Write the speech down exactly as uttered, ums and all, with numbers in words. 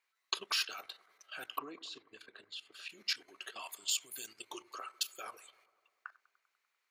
Gluckstadt had great significance for future woodcarvers within the Gudbrand Valley.